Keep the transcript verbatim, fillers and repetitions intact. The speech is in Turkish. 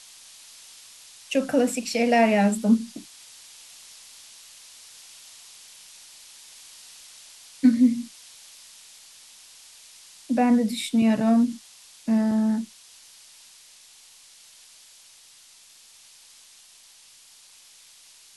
Çok klasik şeyler yazdım. Ben de düşünüyorum. Ee,